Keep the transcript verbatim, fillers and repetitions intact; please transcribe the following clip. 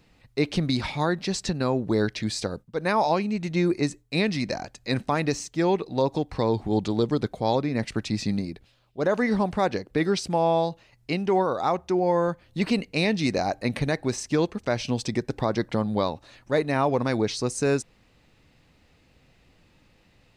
It can be hard just to know where to start, but now all you need to do is Angie that and find a skilled local pro who will deliver the quality and expertise you need. Whatever your home project, big or small, indoor or outdoor, you can Angie that and connect with skilled professionals to get the project done well. Right now, one of my wish lists is